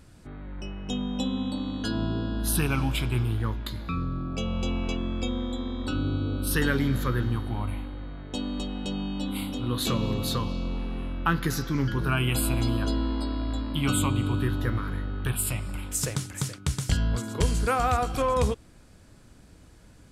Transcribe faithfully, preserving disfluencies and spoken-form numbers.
Sei la luce dei miei occhi, sei la linfa del mio cuore. Lo so, lo so, anche se tu non potrai essere mia, io so di poterti amare per sempre, sempre, sempre. Ho incontrato